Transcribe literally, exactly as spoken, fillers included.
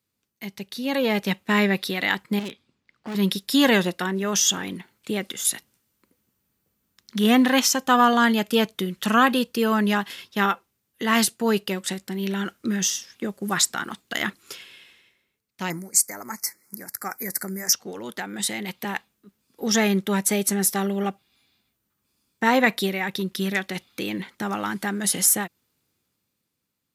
että kirjeet ja päiväkirjat, ne kuitenkin kirjoitetaan jossain tietyssä genressä tavallaan ja tiettyyn traditioon ja, ja lähes poikkeuksetta niillä on myös joku vastaanottaja tai muistelmat, jotka, jotka myös kuuluu tämmöiseen, että usein tuhatseitsemänsataaluvulla päiväkirjaakin kirjoitettiin tavallaan tämmöisessä